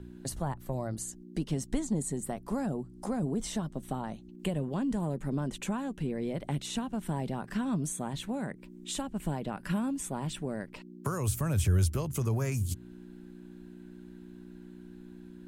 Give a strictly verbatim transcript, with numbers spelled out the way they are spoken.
platforms. Because businesses that grow, grow with Shopify. Get a one dollar per month trial period at shopify.com slash work. Shopify.com slash work. Burrow's furniture is built for the way